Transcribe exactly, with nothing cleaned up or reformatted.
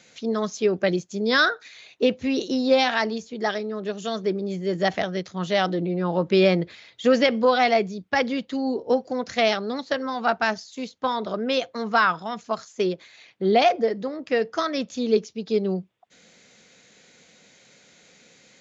financier aux Palestiniens. Et puis hier, à l'issue de la réunion d'urgence des ministres des Affaires étrangères de l'Union européenne, Josep Borrell a dit pas du tout, au contraire, non seulement on ne va pas suspendre, mais on va renforcer l'aide. Donc, qu'en est-il? Expliquez-nous.